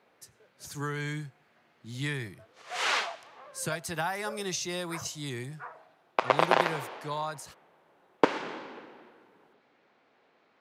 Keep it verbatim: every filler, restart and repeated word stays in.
through you. So today I'm going to share with you a little bit of God's